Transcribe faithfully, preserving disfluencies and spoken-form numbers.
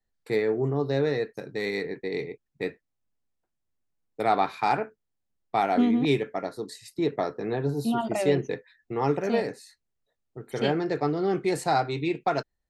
que uno debe de, de, de, de trabajar para uh-huh. vivir, para subsistir, para tener eso no suficiente, al no al revés. Sí. Porque sí. realmente cuando uno empieza a vivir para